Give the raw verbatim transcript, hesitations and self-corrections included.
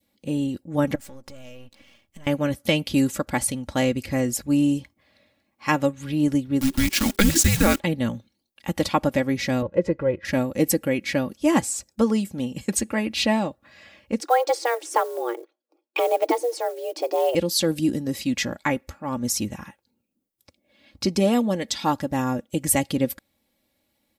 a wonderful day. And I want to thank you for pressing play because we have a really, really great show. And I say that, I know, at the top of every show, it's a great show. It's a great show. Yes, believe me, it's a great show. It's going to serve someone. And if it doesn't serve you today, it'll serve you in the future. I promise you that. Today, I want to talk about executive.